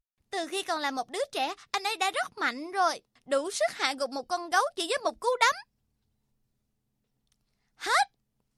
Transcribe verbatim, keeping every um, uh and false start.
Từ khi còn là một đứa trẻ, anh ấy đã rất mạnh rồi, đủ sức hạ gục một con gấu chỉ với một cú đấm. Hết!